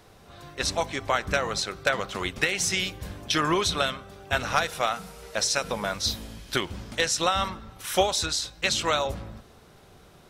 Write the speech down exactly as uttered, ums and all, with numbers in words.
is occupied territory. They see Jerusalem and Haifa as settlements too. Islam forces Israel